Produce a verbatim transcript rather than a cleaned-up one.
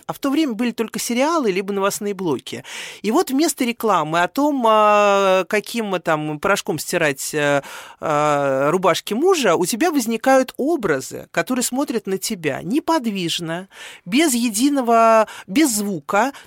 А в то время были только сериалы либо новостные блоки. И вот вместо рекламы о том, каким там порошком стирать рубашки мужа, у тебя возникают образы, которые смотрят на тебя неподвижно, без единого, без звука,